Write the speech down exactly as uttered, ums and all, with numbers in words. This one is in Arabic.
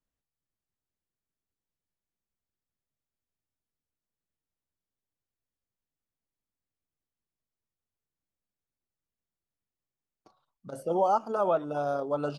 بس هو احلى ولا ولا